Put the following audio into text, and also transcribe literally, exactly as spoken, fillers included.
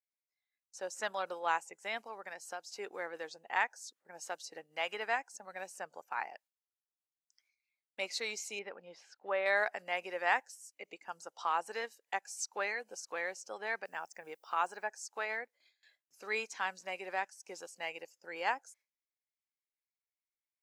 So similar to the last example, we're going to substitute wherever there's an x, we're going to substitute a negative x, and we're going to simplify it. Make sure you see that when you square a negative x, it becomes a positive x squared. The square is still there, but now it's going to be a positive x squared. three times negative x gives us negative three x.